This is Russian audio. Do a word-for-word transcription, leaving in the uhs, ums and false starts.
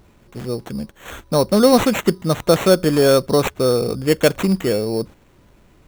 Ну вот, но в любом случае, типа, на фотошопе просто две картинки, вот,